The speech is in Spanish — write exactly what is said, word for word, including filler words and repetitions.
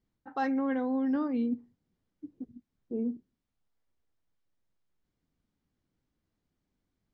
pack número uno y sí.